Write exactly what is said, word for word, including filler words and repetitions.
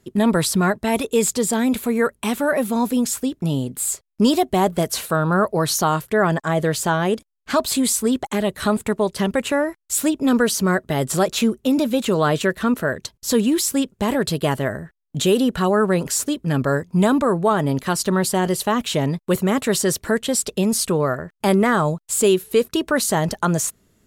Sleep Number Smart Bed is designed for your ever-evolving sleep needs. Need a bed that's firmer or softer on either side? Helps you sleep at a comfortable temperature? Sleep Number Smart Beds let you individualize your comfort, so you sleep better together. J D Power ranks Sleep Number number one in customer satisfaction with mattresses purchased in-store. And now, save fifty percent on the